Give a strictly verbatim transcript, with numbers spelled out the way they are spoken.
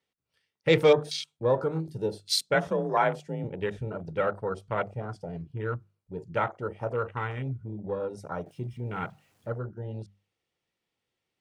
Hey folks, welcome to this special live stream edition of the Dark Horse Podcast. I am here with Doctor Heather Heying, who was, I kid you not, Evergreen's